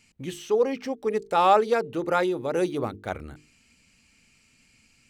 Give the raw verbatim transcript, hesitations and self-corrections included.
یہِ سورُے چھُ کُنہِ تال یا دُبرٕہارِ ورٲے یِوان کرنہٕ۔